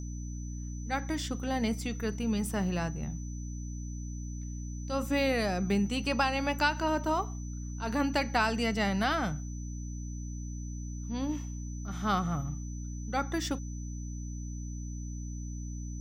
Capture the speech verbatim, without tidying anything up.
Doctor Shukla ने स्वीकृति में सा हिला दिया। तो फिर बिनती के बारे में क्या कहा था? अगहन तक टाल दिया जाए ना? हम्म हाँ हाँ डॉक्टर शुक्ला